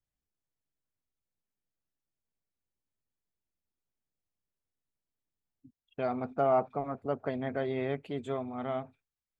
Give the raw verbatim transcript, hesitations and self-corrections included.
अच्छा, मतलब आपका मतलब कहने का ये है कि जो हमारा